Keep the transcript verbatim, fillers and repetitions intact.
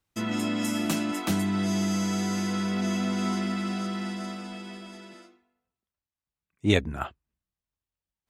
jedna.